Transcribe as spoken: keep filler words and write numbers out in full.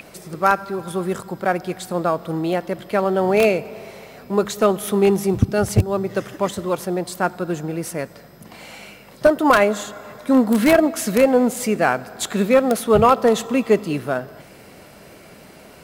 Neste debate eu resolvi recuperar aqui a questão da autonomia, até porque ela não é uma questão de sumenos importância no âmbito da proposta do Orçamento de Estado para dois mil e sete. Tanto mais que um Governo que se vê na necessidade de escrever na sua nota explicativa